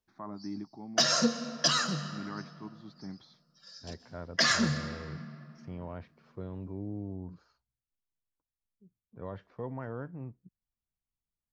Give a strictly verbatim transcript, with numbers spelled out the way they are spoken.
fala dele como o melhor de todos os tempos. É, cara, é, sim, eu acho que foi um dos. Eu acho que foi o maior